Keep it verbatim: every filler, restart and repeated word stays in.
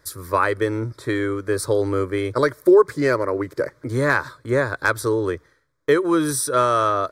vibing to this whole movie. At like four p m on a weekday. Yeah, yeah, absolutely. It was, uh,